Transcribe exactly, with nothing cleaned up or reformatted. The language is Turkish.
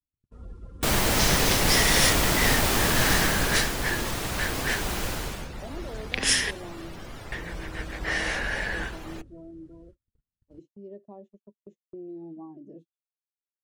Şiire karşı çok düşkünlüğüm vardır.